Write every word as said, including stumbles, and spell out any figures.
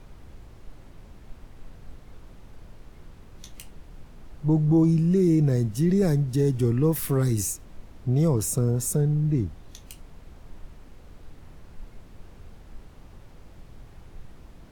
Gbogbo ilẹ̀ Nàìjíríà ń jẹ jollof rice ní ọ̀sán Sunday.